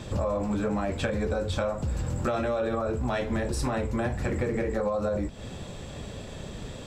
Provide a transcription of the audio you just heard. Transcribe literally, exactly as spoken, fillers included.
आ, मुझे माइक चाहिए था अच्छा, पुराने वाले माइक में इस माइक में खर खर करके आवाज़ आ रही थी।